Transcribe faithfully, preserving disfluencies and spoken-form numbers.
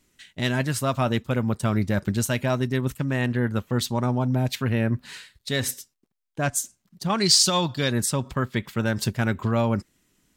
And I just love how they put him with Tony Depp, and just like how they did with Commander, the first one-on-one match for him. Just that's Tony's so good and so perfect for them to kind of grow and